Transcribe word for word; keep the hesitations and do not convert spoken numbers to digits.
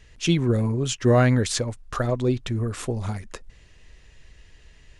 She rose, drawing herself proudly to her full height.